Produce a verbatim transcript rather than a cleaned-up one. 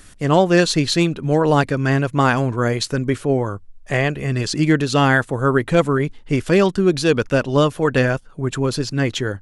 In all this he seemed more like a man of my own race than before, and in his eager desire for her recovery he failed to exhibit that love for death which was his nature.